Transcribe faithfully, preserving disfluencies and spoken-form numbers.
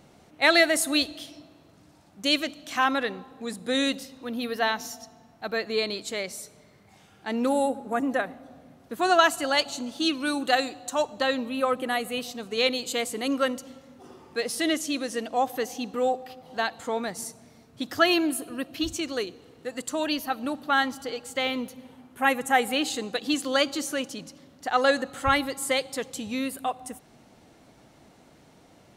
Earlier this week, David Cameron was booed when he was asked about the N H S, and no wonder. Before the last election, he ruled out top-down reorganisation of the N H S in England, but as soon as he was in office, he broke that promise. He claims repeatedly that the Tories have no plans to extend privatisation, but he's legislated to allow the private sector to use up to